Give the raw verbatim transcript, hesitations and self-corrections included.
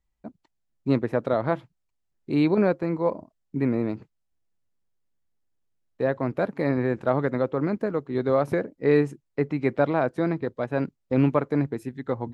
¿no? Y empecé a trabajar. Y bueno, ya tengo, dime, dime, te voy a contar que en el trabajo que tengo actualmente, lo que yo debo hacer es etiquetar las acciones que pasan en un partido en específico